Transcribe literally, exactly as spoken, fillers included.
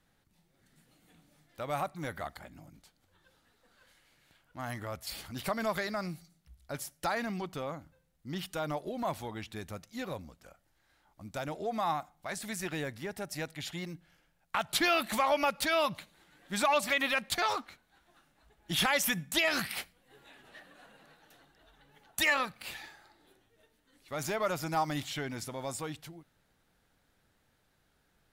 Dabei hatten wir gar keinen Hund. Mein Gott. Und ich kann mich noch erinnern, als deine Mutter mich deiner Oma vorgestellt hat, ihrer Mutter. Und deine Oma, weißt du, wie sie reagiert hat? Sie hat geschrien, "Ah, Türk, warum ah, Türk? Wieso ausgerechnet der Türk? Ich heiße Dirk." Dirk. Ich weiß selber, dass der Name nicht schön ist, aber was soll ich tun?